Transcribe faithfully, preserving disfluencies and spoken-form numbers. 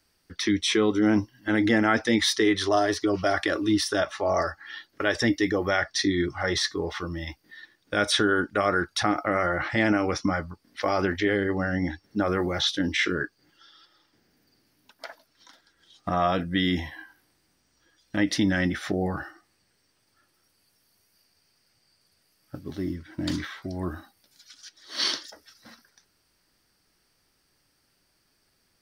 two children. And again, I think stage lies go back at least that far, but I think they go back to high school for me. That's her daughter, uh, Hannah, with my father, Jerry, wearing another Western shirt. Uh, it'd be nineteen ninety-four, I believe, ninety-four.